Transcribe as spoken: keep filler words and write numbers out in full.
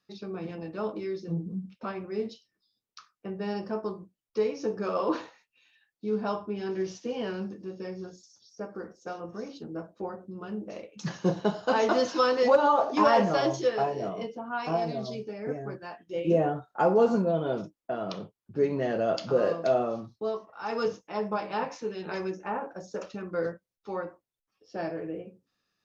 from my young adult years in mm-hmm. Pine Ridge. And then a couple days ago, you helped me understand that there's a separate celebration, the fourth Monday. I just wanted, well, you I had know, such a, it's a high I energy know. there yeah. for that day. Yeah, I wasn't gonna uh, bring that up, but. Oh. Um, well, I was, and by accident, I was at a September fourth Saturday.